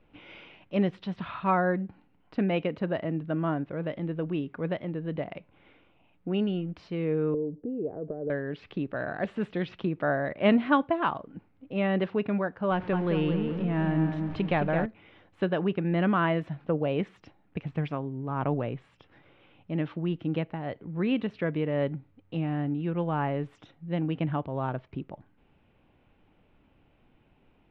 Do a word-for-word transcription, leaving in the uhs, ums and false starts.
And it's just hard to make it to the end of the month or the end of the week or the end of the day. We need to be our brother's keeper, our sister's keeper, and help out. And if we can work collectively, collectively and, and together, together so that we can minimize the waste, because there's a lot of waste. And if we can get that redistributed and utilized, then we can help a lot of people.